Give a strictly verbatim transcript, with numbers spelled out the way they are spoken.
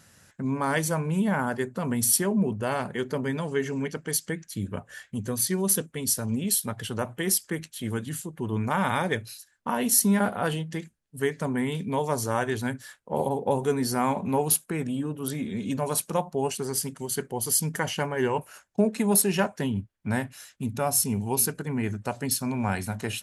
Mas a minha área também, se eu mudar, eu também não vejo muita perspectiva. Então, se você pensa nisso, na questão da perspectiva de futuro na área, aí sim a, a gente tem que ver também novas áreas, né? Or- Organizar novos períodos e, e novas propostas, assim, que você possa se encaixar melhor com o que você já tem, né? Então, assim, você primeiro está pensando mais na questão